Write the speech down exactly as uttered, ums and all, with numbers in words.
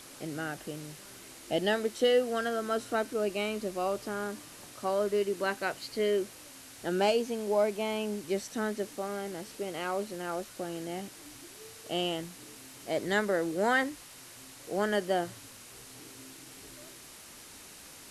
in my opinion. At number two, one of the most popular games of all time, Call of Duty Black Ops two. Amazing war game, just tons of fun. I spent hours and hours playing that. And at number one, one of the